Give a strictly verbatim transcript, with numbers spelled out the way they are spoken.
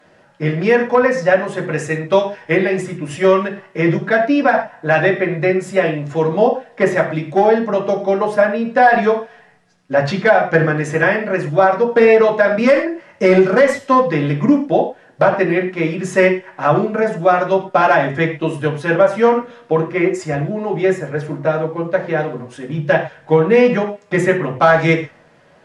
El miércoles ya no se presentó en la institución educativa. La dependencia informó que se aplicó el protocolo sanitario. La chica permanecerá en resguardo, pero también el resto del grupo va a tener que irse a un resguardo para efectos de observación, porque si alguno hubiese resultado contagiado, bueno, se evita con ello que se propague